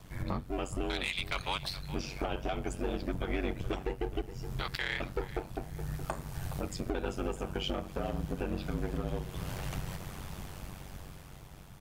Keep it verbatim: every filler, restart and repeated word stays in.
Was so? Ein Heli-Kaputt? Der Tank ist leer, ich bin Spaghetti gleich. Okay. Und super, dass wir das noch geschafft haben, hätte er nicht von mir geglaubt.